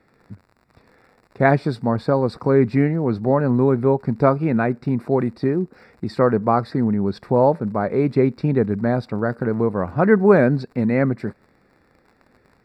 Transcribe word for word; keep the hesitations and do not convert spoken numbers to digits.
Cassius Marcellus Clay Junior was born in Louisville, Kentucky in nineteen forty-two. He started boxing when he was twelve, and by age eighteen had amassed a record of over one hundred wins in amateur